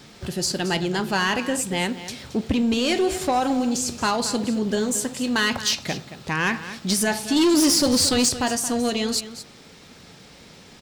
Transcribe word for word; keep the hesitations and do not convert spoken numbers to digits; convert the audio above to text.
Professora Marina Vargas, né? O primeiro Fórum Municipal sobre Mudança Climática, tá? Desafios e soluções para São Lourenço